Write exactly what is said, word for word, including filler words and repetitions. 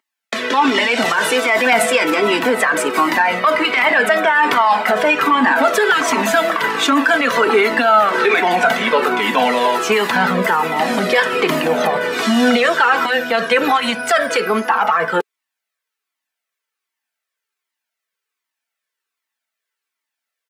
我唔理你同馬小姐有啲咩私人恩怨，都要暫時放低。我決定喺度增加一個 cafe corner。我真係誠心想跟你學嘢㗎。你咪幫得幾多得幾多咯。只要佢肯教我，我一定要學。唔了解佢，又點可以真正咁打敗佢？